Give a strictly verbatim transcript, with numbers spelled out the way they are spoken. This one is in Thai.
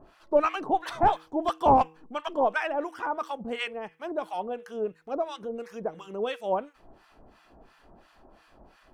ตัวนั้นมันครบแล้วกูประกอบมันประกอบได้แล้วลูกค้ามาคอมเพลนไงแม่งจะขอเงินคืนมันต้องเอาเงินคืนจากมึงนะเว้ยฝน